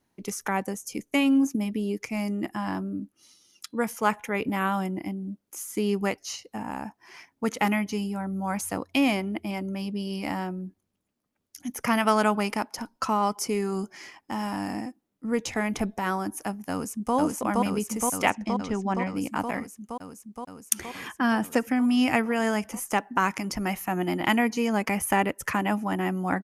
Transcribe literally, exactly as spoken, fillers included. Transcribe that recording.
describe those two things. Maybe you can um, reflect right now and, and see which uh, which energy you're more so in, and maybe um, it's kind of a little wake up t- call to uh, return to balance of those both, or maybe to step into one or the other. Uh, so for me, I really like to step back into my feminine energy. Like I said, it's kind of when I'm more